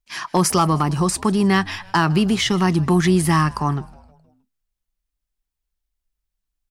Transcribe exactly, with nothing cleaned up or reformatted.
oslavovať Hospodina a vyvyšovať Boží zákon.